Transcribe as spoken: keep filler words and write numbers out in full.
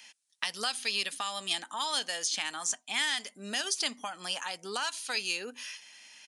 I'd love for you to follow me on all of those channels. And most importantly, I'd love for you